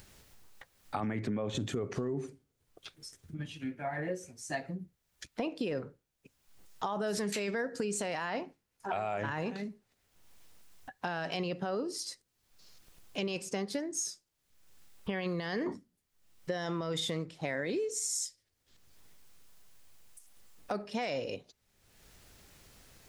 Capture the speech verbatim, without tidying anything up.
I'll make the motion to approve. Commissioner Dardis, second. Thank you. All those in favor, please say aye. Aye. Aye. Uh, any opposed? Any extensions? Hearing none, the motion carries. Okay.